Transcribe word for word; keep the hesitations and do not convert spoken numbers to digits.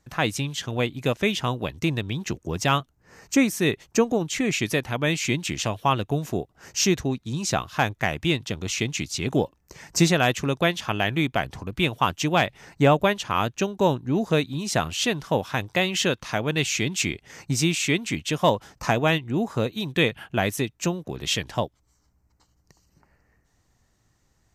它已经成为一个非常稳定的民主国家。这次中共确实在台湾选举上花了功夫，试图影响和改变整个选举结果。接下来除了观察蓝绿版图的变化之外，也要观察中共如何影响渗透和干涉台湾的选举，以及选举之后台湾如何应对来自中国的渗透。